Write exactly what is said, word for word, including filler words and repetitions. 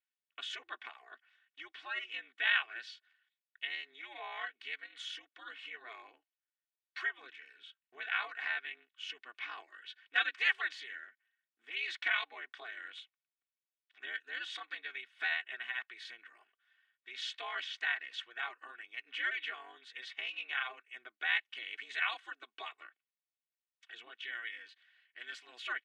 a superpower. You play in Dallas, and you are given superhero privileges without having superpowers. Now, the difference here, these Cowboy players, there, there's something to the fat and happy syndrome. The star status without earning it. And Jerry Jones is hanging out in the Batcave. He's Alfred the Butler, is what Jerry is in this little story.